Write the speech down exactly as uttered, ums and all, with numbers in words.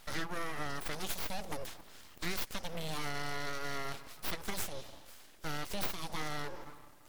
our uh, financial statements ask to be uh, some question. Uh, just like uh,